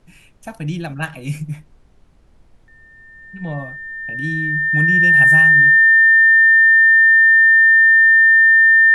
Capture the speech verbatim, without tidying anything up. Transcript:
chắc phải đi làm lại. Nhưng mà phải đi, muốn đi lên Hà Giang cơ.